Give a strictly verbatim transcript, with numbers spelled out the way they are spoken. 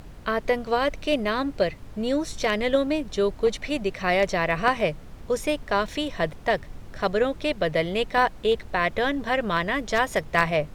आतंकवाद के नाम पर न्यूज़ चैनलों में जो कुछ भी दिखाया जा रहा है, उसे काफी हद तक खबरों के बदलने का एक पैटर्न भर माना जा सकता है।